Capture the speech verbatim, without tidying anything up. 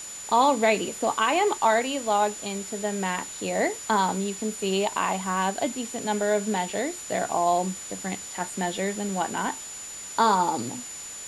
Alrighty, so I am already logged into the mat here. Um, you can see I have a decent number of measures. They're all different test measures and whatnot. Um,